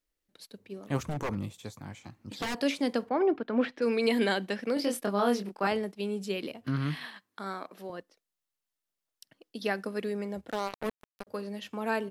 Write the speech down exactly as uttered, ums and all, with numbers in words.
поступила. Я уж не помню, если честно, вообще. Ничего. Я точно это помню, потому что у меня на отдохнуть оставалось буквально две недели. Угу. А, вот. Я говорю именно про такой, знаешь, моральный